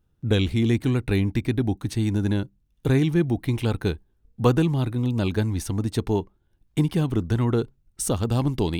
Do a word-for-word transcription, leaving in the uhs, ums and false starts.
ഡൽഹിയിലേക്കുള്ള train ticket book ചെയ്യുന്നതിന് railway booking clerk ബദൽ മാർഗ്ഗങ്ങൾ നൽകാൻ വിസമ്മതിച്ചപ്പോ എനിക്ക് ആ വൃദ്ധനോട് സഹതാപം തോന്നി.